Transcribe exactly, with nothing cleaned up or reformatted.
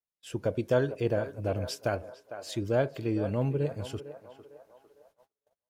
Su capital era Darmstadt, ciudad que le dio nombre en su